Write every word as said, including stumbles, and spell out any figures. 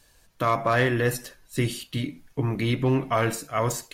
Dabei lässt sich die Umgebung als Ausgangspunkt